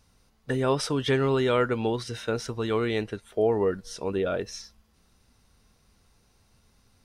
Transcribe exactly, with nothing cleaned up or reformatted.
They also generally are the most defensively oriented forwards on the ice.